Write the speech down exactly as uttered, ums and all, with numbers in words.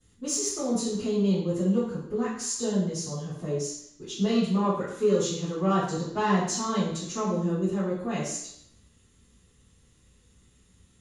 Missus Thornton came in with a look of black sternness on her face, which made Margaret feel she had arrived at a bad time to trouble her with her request.